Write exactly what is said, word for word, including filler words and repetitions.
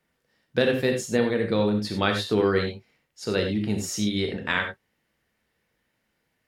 benefits. Then we're going to go into my story so that you can see and act